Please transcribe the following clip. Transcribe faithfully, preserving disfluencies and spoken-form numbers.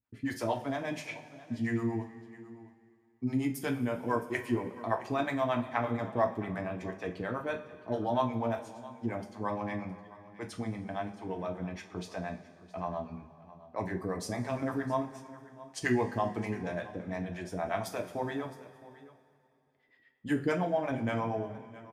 if you self-manage, you need to know, or if you are planning on having a property manager take care of it, along with, you know, throwing between nine to eleven-ish percent um, of your gross income every month to a company that, that manages that asset for you, you're going to want to know